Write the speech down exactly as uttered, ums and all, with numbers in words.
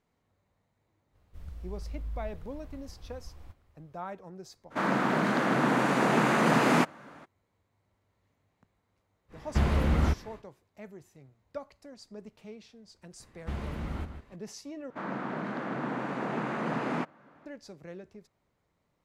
He was hit by a bullet in his chest and died on the spot. The hospital was short of everything: doctors, medications, and spare money. And the scene, hundreds of relatives